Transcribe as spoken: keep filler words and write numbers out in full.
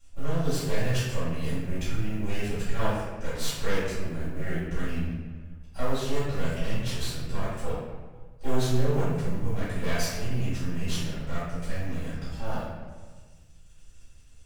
and all was vanished from me in returning wave of health that spread through my weary brain. I was yet left anxious and thoughtful. There was no one from whom I could ask any information about the family at the hall.